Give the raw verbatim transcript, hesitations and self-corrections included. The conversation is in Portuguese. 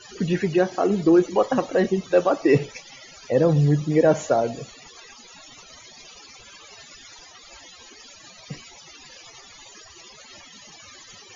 tipo, dividia a sala em dois e botava pra gente debater. Era muito engraçado.